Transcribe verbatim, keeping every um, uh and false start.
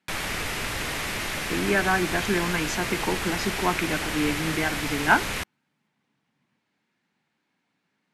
Egia da idazle ona izateko klasikoak irakurri egin behar direla?